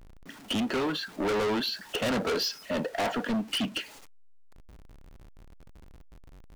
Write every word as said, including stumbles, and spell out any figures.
ginkgos, willows, cannabis, and African teak.